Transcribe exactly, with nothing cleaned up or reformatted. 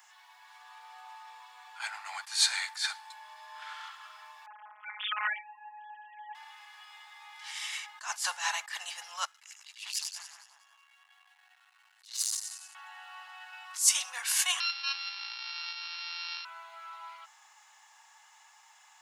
I don't know what to say except... I'm sorry. Got so bad I couldn't even look. Just seeing their face.